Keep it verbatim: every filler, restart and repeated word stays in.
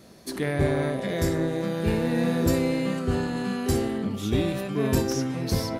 Scared of leaf broken.